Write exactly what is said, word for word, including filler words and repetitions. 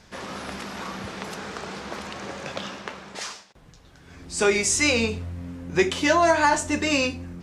So you see, the killer has to be